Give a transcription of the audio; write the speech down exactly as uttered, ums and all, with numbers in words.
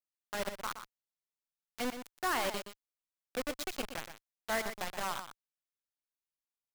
by the fox, and inside is a chicken trap guarded by dogs.